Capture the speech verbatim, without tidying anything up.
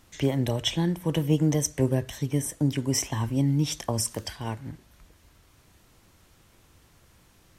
Das Spiel in Deutschland wurde wegen des Bürgerkrieges in Jugoslawien nicht ausgetragen.